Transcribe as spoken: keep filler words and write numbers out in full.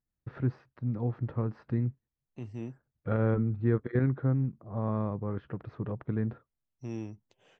befristeten Aufenthaltsding Mhm. ähm, hier wählen können, aber ich glaube, das wurde abgelehnt. Hm.